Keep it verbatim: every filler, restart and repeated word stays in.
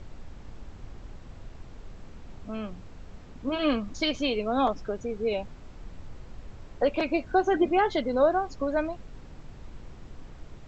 Mh. Mh, sì, sì, li conosco, sì, sì. E che che cosa ti piace di loro, scusami?